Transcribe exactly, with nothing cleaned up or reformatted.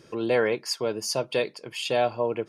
lyrics were the subject of shareholder